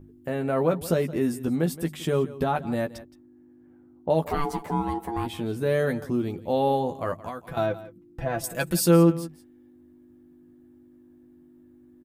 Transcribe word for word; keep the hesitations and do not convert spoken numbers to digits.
And our website is the mystic show dot net. All kinds of cool information is there, including all our archived past episodes.